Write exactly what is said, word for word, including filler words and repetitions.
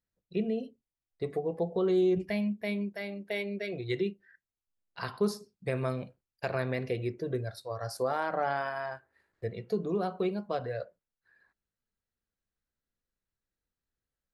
ini dipukul-pukulin teng teng teng teng teng. Jadi aku s- memang karena main kayak gitu dengar suara-suara dan itu dulu aku ingat pada